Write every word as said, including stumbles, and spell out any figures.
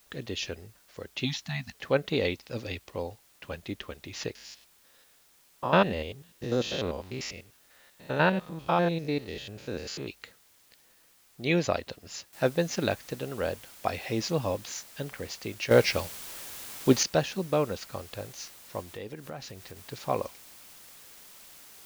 edition for Tuesday, the twenty-eighth of April, twenty twenty-six. My name is Shalom Yissin, and I'm compiling the edition for this week. News items have been selected and read by Hazel Hobbs and Christine Churchill, with special bonus contents from David Brassington to follow.